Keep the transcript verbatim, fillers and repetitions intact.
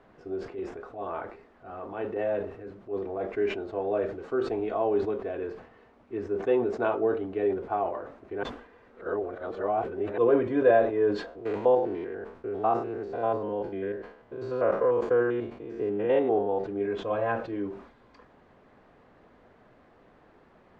so in this case the clock. Uh, my dad has, was an electrician his whole life, and the first thing he always looked at is, is the thing that's not working getting the power? If you're not sure when it comes off. And the way we do that is with a multimeter. There's lots of different styles of multimeter. This is our Pro thirty, a manual multimeter, so I have to